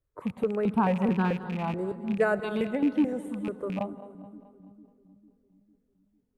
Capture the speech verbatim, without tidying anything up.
Kurtulmayı tercih ederdim yani. Mücadele ederim ki hırsızlıktan.